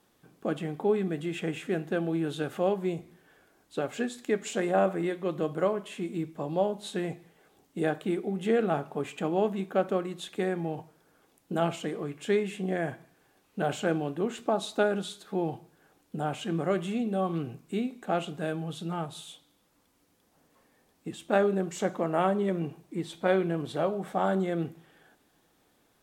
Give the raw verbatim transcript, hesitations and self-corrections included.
Podziękujmy dzisiaj świętemu Józefowi za wszystkie przejawy Jego dobroci i pomocy, jakiej udziela Kościołowi katolickiemu, naszej ojczyźnie, naszemu duszpasterstwu, naszym rodzinom i każdemu z nas. I z pełnym przekonaniem i z pełnym zaufaniem